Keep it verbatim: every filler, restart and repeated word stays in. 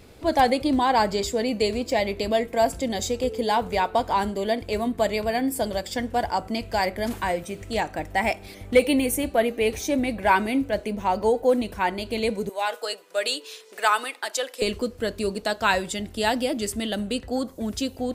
बता दें कि मां राजेश्वरी देवी चैरिटेबल ट्रस्ट नशे के खिलाफ व्यापक आंदोलन एवं पर्यावरण संरक्षण पर अपने कार्यक्रम आयोजित किया करता है, लेकिन इसी परिप्रेक्ष्य में ग्रामीण प्रतिभागों को निखारने के लिए बुधवार को एक बड़ी ग्रामीण अचल खेलकूद प्रतियोगिता का आयोजन किया गया, जिसमें लंबी कूद, ऊंची कूद,